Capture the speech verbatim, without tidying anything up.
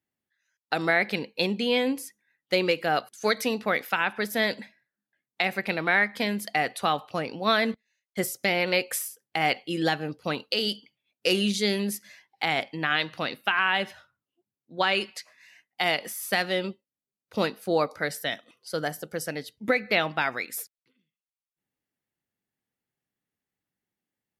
American Indians, they make up fourteen point five percent. African Americans at twelve point one. Hispanics at eleven point eight. Asians at nine point five. White at seven point four percent. So that's the percentage breakdown by race.